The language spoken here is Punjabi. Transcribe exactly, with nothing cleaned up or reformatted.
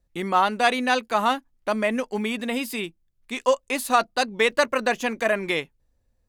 ਇਮਾਨਦਾਰੀ ਨਾਲ ਕਹਾਂ ਤਾਂ ਮੈਨੂੰ ਉਮੀਦ ਨਹੀਂ ਸੀ ਕਿ ਉਹ ਇਸ ਹੱਦ ਤੱਕ ਬਿਹਤਰ ਪ੍ਰਦਰਸ਼ਨ ਕਰਨਗੇ।